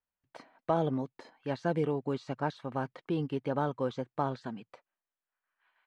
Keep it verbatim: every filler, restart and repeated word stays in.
palmut ja saviruukuissa kasvavat pinkit ja valkoiset balsamit.